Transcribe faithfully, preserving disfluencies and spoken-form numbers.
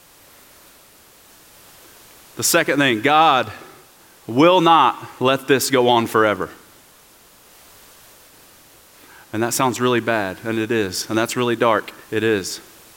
The second thing, God will not let this go on forever. And that sounds really bad, and it is. And that's really dark. It is.